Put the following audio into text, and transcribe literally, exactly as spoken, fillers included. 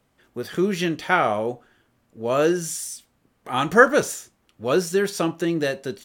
with Hu Jintao was on purpose. Was there something that the